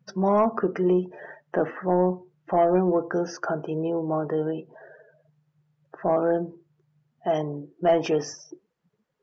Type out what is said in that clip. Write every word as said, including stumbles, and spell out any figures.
More quickly, the foreign workers continued moderate foreign and measures